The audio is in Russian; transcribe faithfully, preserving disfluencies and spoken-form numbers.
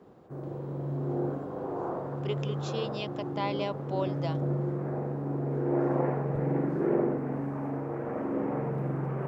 Приключения кота Леопольда.